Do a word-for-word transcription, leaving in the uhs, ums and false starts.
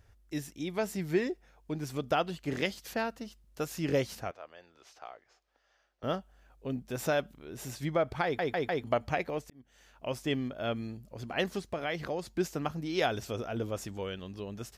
ist eh, was sie will und es wird dadurch gerechtfertigt, dass sie Recht hat am Ende des Tages. Ja? Und deshalb ist es wie bei Pike. Pike. Bei Pike aus dem, aus dem, ähm, aus dem Einflussbereich raus bist, dann machen die eh alles, was, alle, was sie wollen und so. Und das,